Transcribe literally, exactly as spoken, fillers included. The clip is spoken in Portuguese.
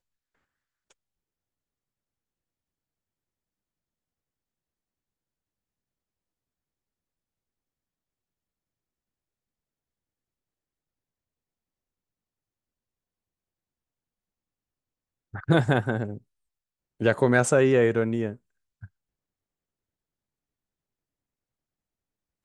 Já começa aí a ironia.